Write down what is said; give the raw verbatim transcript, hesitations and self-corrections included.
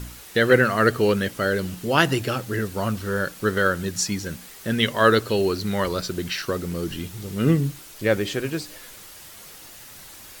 Yeah, I read an article and they fired him. Why they got rid of Ron Rivera mid-season. And the article was more or less a big shrug emoji. Like, mm. Yeah, they should have just...